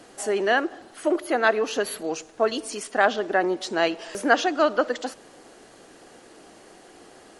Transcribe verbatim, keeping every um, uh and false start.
funkcjonariuszy służb, Policji, Straży Granicznej. Z naszego dotychczas